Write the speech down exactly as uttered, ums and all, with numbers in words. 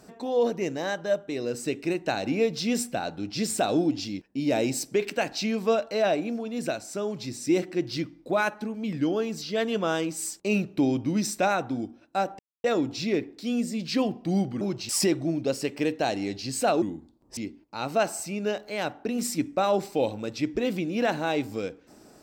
coordenada pela Secretaria de Estado de Saúde, e a expectativa é a imunização de cerca de quatro milhões de animais em todo o estado até o dia quinze de outubro. Segundo a Secretaria de Saúde, a vacina é a principal forma de prevenir a raiva,